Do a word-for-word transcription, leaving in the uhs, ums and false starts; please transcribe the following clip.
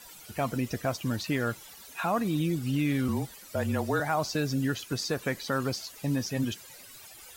the company to customers here. How do you view, uh, you know, warehouses and your specific service in this industry?